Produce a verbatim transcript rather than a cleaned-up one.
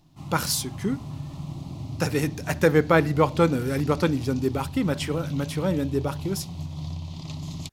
parce que t'avais, t'avais pas Haliburton. Haliburton, il vient de débarquer. Mathurin, Mathurin, il vient de débarquer aussi.